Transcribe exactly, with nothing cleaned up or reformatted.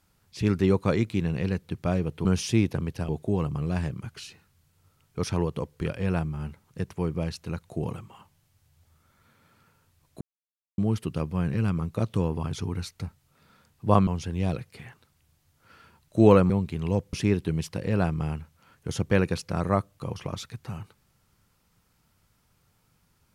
Silti joka ikinen eletty päivä tulee myös siitä, mitä tuo kuoleman lähemmäksi. Jos haluat oppia elämään, et voi väistellä kuolemaa. Muistuta vain elämän katoavaisuudesta, vaan on sen jälkeen. Kuolema onkin loppu siirtymistä elämään, jossa pelkästään rakkaus lasketaan.